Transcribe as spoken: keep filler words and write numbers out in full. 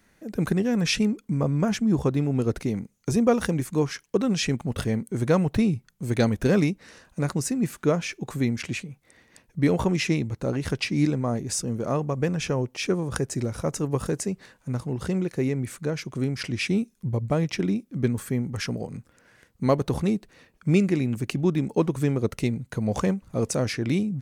אתם כנראה אנשים ממש מיוחדים ומרתקים. אז אם בא לכם לפגוש עוד אנשים כמותכם, וגם אותי, וגם את רלי, אנחנו עושים מפגש עוקבים שלישי. ביום חמישי, בתאריך התשיעי למאי עשרים וארבע, בין השעות שבע וחצי לאחת עשרה וחצי, אנחנו הולכים לקיים מפגש עוקבים שלישי בבית שלי בנופים בשומרון. מה בתוכנית? מינגלין וכיבוד עם עוד עוקבים מרתקים כמוכם, הרצאה שלי,